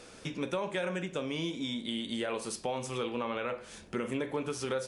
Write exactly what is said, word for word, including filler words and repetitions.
Y me tengo que dar mérito a mí y, y, y a los sponsors de alguna manera, pero a fin de cuentas es gracias